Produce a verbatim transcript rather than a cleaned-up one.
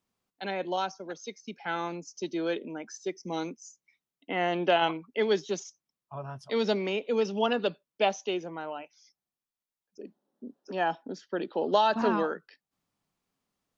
and I had lost over sixty pounds to do it in like six months. And um, it was just, oh, that's awesome. It was amazing. It was one of the best days of my life. Yeah, it was pretty cool. Lots wow. of work.